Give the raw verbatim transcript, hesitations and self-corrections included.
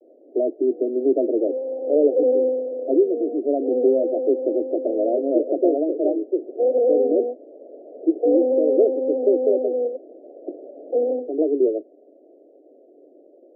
la si significa altre cose. Allora non so se saranno in due da questa questa parola, no, questa parola sarà in questo. Sembra che lieve.